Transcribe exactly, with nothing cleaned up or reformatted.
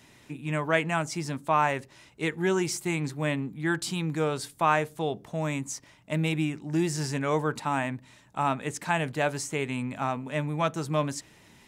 You know, right now in season five, it really stings when your team goes five full points and maybe loses in overtime. Um, it's kind of devastating, um, and we want those moments.